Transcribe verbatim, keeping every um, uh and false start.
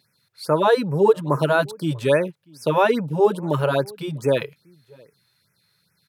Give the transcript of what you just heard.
सवाई भोज महाराज की जय, सवाई भोज महाराज की जय।